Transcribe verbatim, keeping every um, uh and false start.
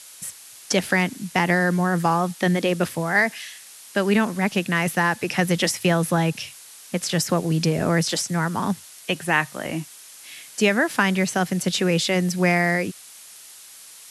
different, better, more evolved than the day before. But we don't recognize that because it just feels like it's just what we do or it's just normal. Exactly. Do you ever find yourself in situations where